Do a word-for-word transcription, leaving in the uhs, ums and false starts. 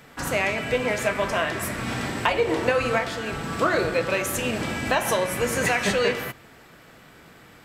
Say I have been here several times. I didn't know you actually brewed, but I see vessels. This is actually